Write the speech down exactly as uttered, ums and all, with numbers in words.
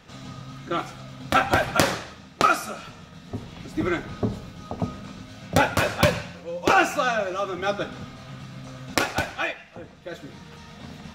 Grazie. Hai, hai, hai. Passa! Stephen. Hai, hai, hai. Passa! Laat hem metten. Hai, hai, hai. Catch me.